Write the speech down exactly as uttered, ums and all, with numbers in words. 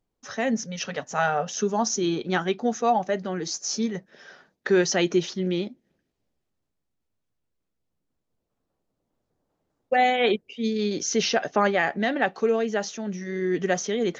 Friends, mais je regarde ça souvent, c'est il y a un réconfort en fait dans le style que ça a été filmé. Ouais, et puis c'est cha enfin il y a même la colorisation du de la série, elle est